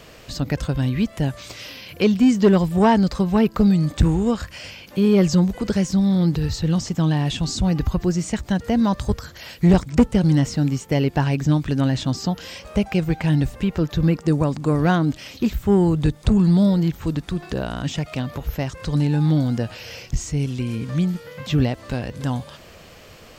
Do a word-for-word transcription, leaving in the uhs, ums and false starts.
dix-neuf cent quatre-vingt-huit. Elles disent de leur voix, notre voix est comme une tour. Et elles ont beaucoup de raisons de se lancer dans la chanson et de proposer certains thèmes, entre autres leur détermination, disent-elles. Et par exemple, dans la chanson « Take every kind of people to make the world go round », il faut de tout le monde, il faut de tout un chacun pour faire tourner le monde. C'est les Mint Julep dans